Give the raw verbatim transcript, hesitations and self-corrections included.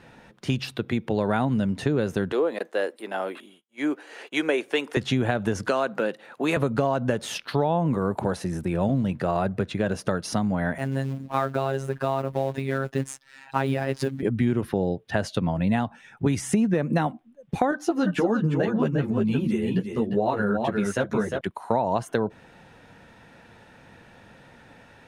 teach the people around them too as they're doing it that, you know, you you may think that you have this God, but we have a God that's stronger. Of course, he's the only God, but you got to start somewhere. And then our God is the God of all the earth. It's uh, yeah, it's a, a beautiful testimony. Now we see them now. Parts of the parts Jordan, of the Jordan they wouldn't, they wouldn't have needed, needed the water, the water to be separated to, be separated. to cross. There were